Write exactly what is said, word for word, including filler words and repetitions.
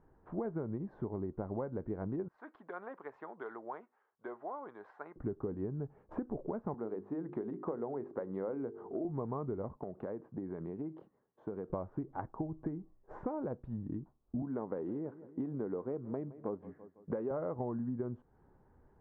foisonnés sur les parois de la pyramide, ce qui donne l'impression de loin de voir une simple colline. C'est pourquoi semblerait-il que les colons espagnols, au moment de leur conquête des Amériques, seraient passés à côté sans la piller ou l'envahir. Ils ne l'auraient même pas vue. D'ailleurs, on lui donne